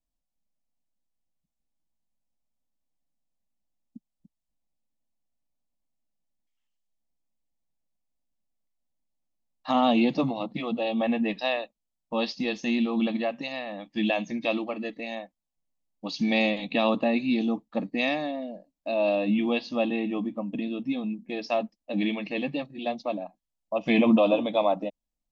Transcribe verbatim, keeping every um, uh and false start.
हाँ, ये तो बहुत ही होता है, मैंने देखा है। फर्स्ट ईयर से ही लोग लग जाते हैं, फ्रीलांसिंग चालू कर देते हैं। उसमें क्या होता है कि ये लोग करते हैं, यूएस वाले जो भी कंपनीज होती है उनके साथ एग्रीमेंट ले लेते हैं फ्रीलांस वाला, और फिर ये लोग डॉलर में कमाते हैं।